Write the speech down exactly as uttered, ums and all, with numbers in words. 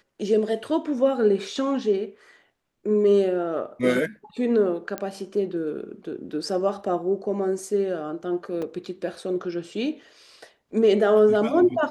J'aimerais trop pouvoir les changer, mais euh, j'ai Ouais. aucune capacité de, de, de savoir par où commencer euh, en tant que petite personne que je suis. Mais dans un monde